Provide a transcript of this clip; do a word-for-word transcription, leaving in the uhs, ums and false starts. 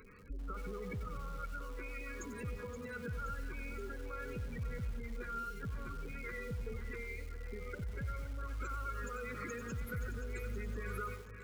Как любят люди, помнят они, маленькие себя, другие пути. И так давно, как моих лет, теперь